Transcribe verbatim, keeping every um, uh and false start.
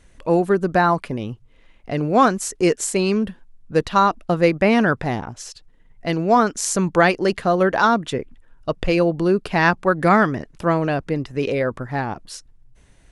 over the balcony, and once it seemed the top of a banner passed, and once some brightly colored object, a pale blue cap or garment thrown up into the air perhaps.